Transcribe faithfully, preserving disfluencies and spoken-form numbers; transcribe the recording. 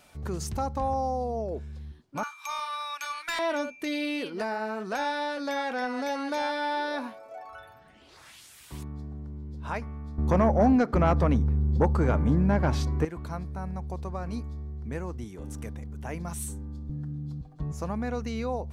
スタート。魔法のメロディーララララララ。はい、この音楽の後に僕がみんなが知ってる簡単な言葉にメロディーをつけて歌います。そのメロディーを